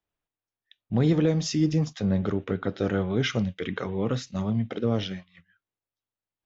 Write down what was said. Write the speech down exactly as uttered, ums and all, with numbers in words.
Мы являемся единственной группой, которая вышла на переговоры с новыми предложениями.